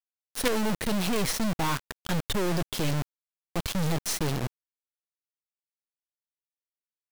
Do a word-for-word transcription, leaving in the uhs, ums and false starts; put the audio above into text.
So Lucan hastened back and told the king what he had seen.